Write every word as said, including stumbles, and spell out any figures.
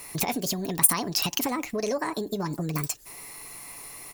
Mit Veröffentlichungen im Bastei- und Schädtke Verlag wurde Lora in Yvonne umbenannt.